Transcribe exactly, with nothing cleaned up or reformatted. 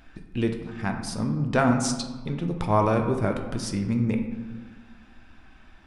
Little Handsome danced into the parlour without perceiving me.